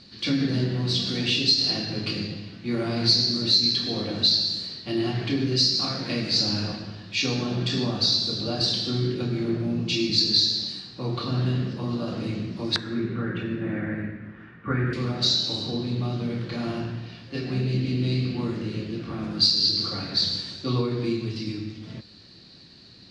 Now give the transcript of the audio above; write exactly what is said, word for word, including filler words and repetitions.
Turn then, most gracious Advocate, your eyes of mercy toward us, and after this our exile, show unto us the blessed fruit of your womb, Jesus. O clement, O loving, O sweet Virgin Mary, pray for us, O Holy Mother of God, that we may be made worthy of the promises of Christ. The Lord be with you.